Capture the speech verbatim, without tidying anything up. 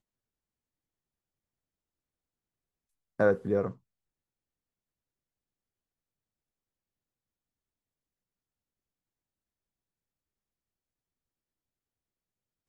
Evet, biliyorum.